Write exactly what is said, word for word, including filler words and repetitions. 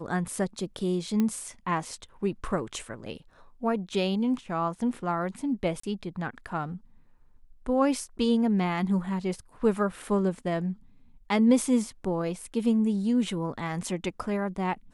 on such occasions asked reproachfully why Jane and Charles and Florence and Bessie did not come. Boyce being a man who had his quiver full of them, and Missus Boyce, giving the usual answer, declared that